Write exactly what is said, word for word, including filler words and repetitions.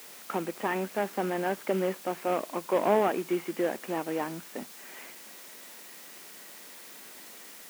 kompetencer, som man også skal mestre for at gå over i decideret clairvoyance.